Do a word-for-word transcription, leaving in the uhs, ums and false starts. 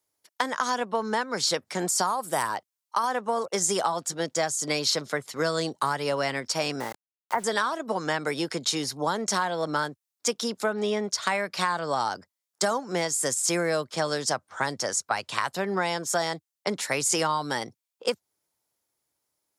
An Audible membership can solve that. Audible is the ultimate destination for thrilling audio entertainment. As an Audible member, you could choose one title a month to keep from the entire catalog. Don't miss The Serial Killer's Apprentice by Katherine Ramsland and Tracy Ullman.